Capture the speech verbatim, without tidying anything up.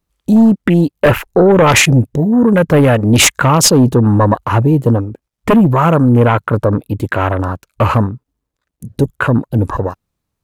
E P F O राशिं पूर्णतया निष्कासयितुं मम आवेदनं त्रिवारं निराकृतम् इति कारणात् अहं दुःखम् अनुभवामि।